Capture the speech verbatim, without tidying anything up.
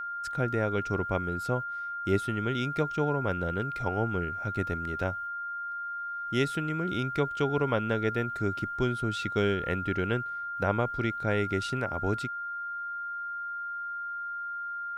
스칼 대학을 졸업하면서 예수님을 인격적으로 만나는 경험을 하게 됩니다. 예수님을 인격적으로 만나게 된 그 기쁜 소식을 앤드류는 남아프리카에 계신 아버지